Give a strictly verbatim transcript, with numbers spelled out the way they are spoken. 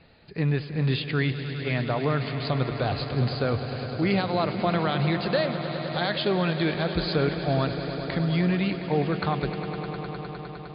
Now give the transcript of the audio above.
in this industry, and I learned from some of the best. And so we have a lot of fun around here. Today, I actually want to do an episode on community over competition.